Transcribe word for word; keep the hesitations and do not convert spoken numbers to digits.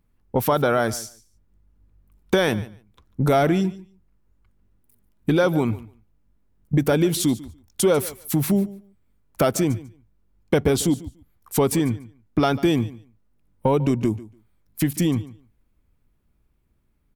ofada rice. ten. Garri. eleven. Bitter leaf soup. twelve. Fufu. thirteen. Pepper soup. fourteen. Plantain or dodo. fifteen.